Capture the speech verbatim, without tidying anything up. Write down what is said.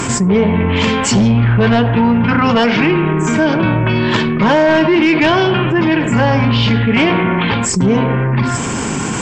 Снег тихо на тундру ложится, по берегам замерзающих рек. Снег